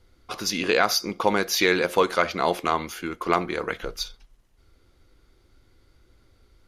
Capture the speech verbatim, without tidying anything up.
machte sie ihre ersten kommerziell erfolgreichen Aufnahmen für Columbia Records.